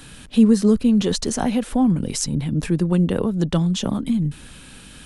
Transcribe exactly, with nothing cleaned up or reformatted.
He was looking just as I had formerly seen him through the window of the Donjon Inn.